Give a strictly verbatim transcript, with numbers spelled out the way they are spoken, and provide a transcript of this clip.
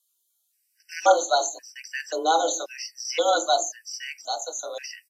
What is less than? Another solution. Zero is less than. That's a solution.